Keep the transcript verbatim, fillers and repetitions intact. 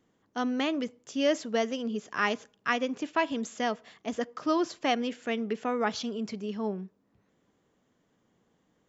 A man with tears welling in his eyes identified himself as a close family friend before rushing into the home.